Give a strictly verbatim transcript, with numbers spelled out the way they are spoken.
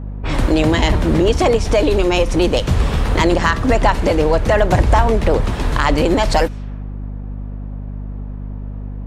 ನಿಮ್ಮ ಮೀಸಲು ಲಿಸ್ಟಲ್ಲಿ ನಿಮ್ಮ ಹೆಸರಿದೆ, ನನಗೆ ಹಾಕಬೇಕಾಗ್ತದೆ, ಒತ್ತಡ ಬರ್ತಾ ಉಂಟು. ಆದ್ದರಿಂದ ಸ್ವಲ್ಪ